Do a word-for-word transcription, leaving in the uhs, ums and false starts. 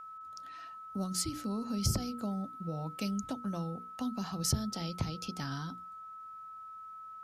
黃師傅去西貢和徑篤路幫個後生仔睇跌打